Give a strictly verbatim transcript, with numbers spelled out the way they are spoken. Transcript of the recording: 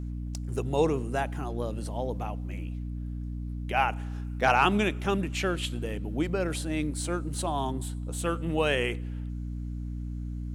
the motive of that kind of love is all about me. God, God, I'm going to come to church today, but we better sing certain songs a certain way